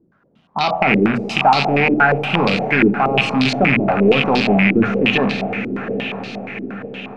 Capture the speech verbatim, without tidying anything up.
阿派维西达多埃特尔是巴西圣保罗州的一个市镇。